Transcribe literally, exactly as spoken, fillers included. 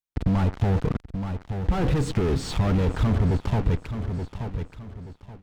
My father, my father. Private history is hardly a comfortable topic, comfortable topic, comfortable topic.